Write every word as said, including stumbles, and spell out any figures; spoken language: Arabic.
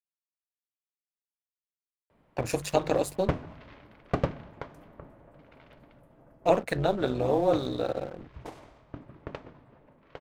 انت ما شفتش هانتر اصلا؟ ارك النمل اللي هو ال...